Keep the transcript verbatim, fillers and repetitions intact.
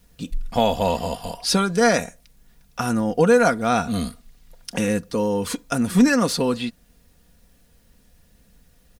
はあはあはあ、それであの俺らが、うんえー、とあの船の掃除